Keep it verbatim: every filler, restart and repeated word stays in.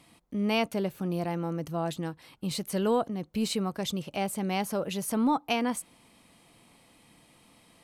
Ne telefonirajmo med vožnjo in še celo ne pišimo kakšnih es em esov, že samo ena